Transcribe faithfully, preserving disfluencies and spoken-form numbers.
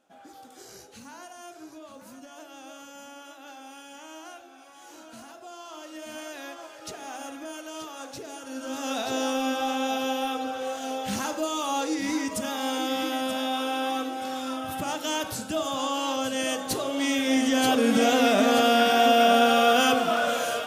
حرم گفتم هوای کربلا کردم هواییتم فقط دور تو میگردم